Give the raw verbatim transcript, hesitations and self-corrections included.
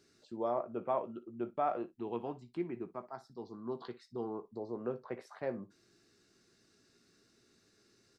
Tu vois, de pas, de, de pas de revendiquer, mais de ne pas passer dans un autre, ex, dans, dans un autre extrême.